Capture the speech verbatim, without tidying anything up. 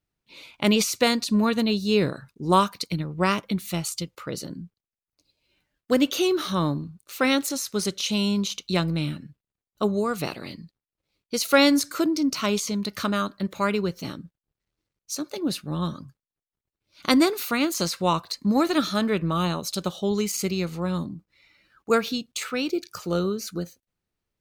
and he spent more than a year locked in a rat-infested prison. When he came home, Francis was a changed young man, a war veteran. His friends couldn't entice him to come out and party with them. Something was wrong. And then Francis walked more than a hundred miles to the holy city of Rome, where he traded clothes with